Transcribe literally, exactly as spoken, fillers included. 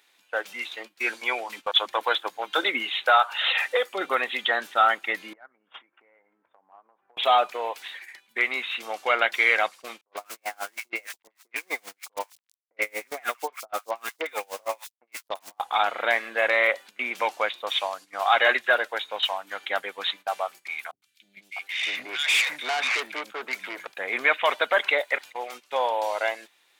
di sentirmi unico sotto questo punto di vista, e poi con esigenza anche di amici che insomma hanno sposato benissimo quella che era appunto la mia esigenza di sentirmi unico, e mi hanno portato anche loro insomma a rendere vivo questo sogno, a realizzare questo sogno che avevo sin da bambino. Quindi nasce tutto di qui. Il mio forte perché è appunto rendere